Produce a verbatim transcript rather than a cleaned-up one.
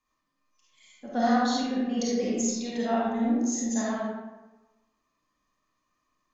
Perhaps we could meet at the institute around noon since I have